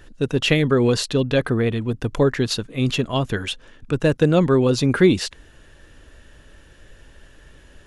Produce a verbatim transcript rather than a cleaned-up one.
that the chamber was still decorated with the portraits of ancient authors, but that the number was increased.